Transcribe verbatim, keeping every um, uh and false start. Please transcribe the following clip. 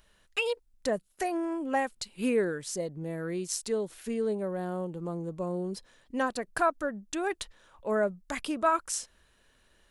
"Ain't a thing left here," said Mary, still feeling around among the bones. "Not a copper doit or a baccy box."